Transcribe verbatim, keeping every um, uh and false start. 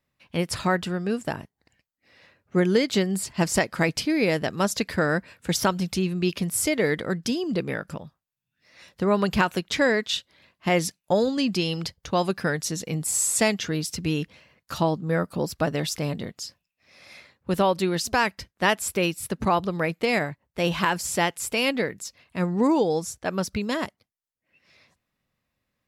and it's hard to remove that. Religions have set criteria that must occur for something to even be considered or deemed a miracle. The Roman Catholic Church has only deemed twelve occurrences in centuries to be called miracles by their standards. With all due respect, that states the problem right there. They have set standards and rules that must be met.